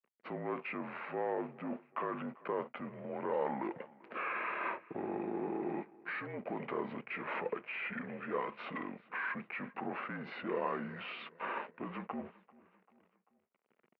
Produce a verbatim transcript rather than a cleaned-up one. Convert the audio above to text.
cumva ceva de o calitate morală. Uh, și nu contează ce faci în viață și ce profesie ai, pentru că